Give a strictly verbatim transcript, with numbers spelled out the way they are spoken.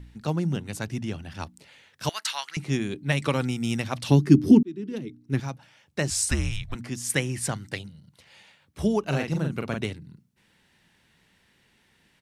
ก็ไม่เหมือนกันซะทีเดียวนะครับคำว่า talk นี่คือในกรณีนี้นะครับ talk คือพูดไปเรื่อยๆนะครับแต่ say มันคือ say something พูดอะไรที่มันเป็นประเด็น